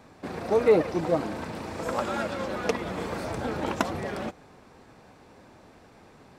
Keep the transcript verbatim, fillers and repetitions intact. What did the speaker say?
Boleh kudang.